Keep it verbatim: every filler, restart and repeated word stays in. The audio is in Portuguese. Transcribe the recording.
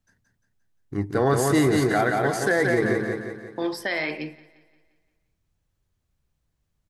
Então, assim, os caras conseguem, né? Consegue.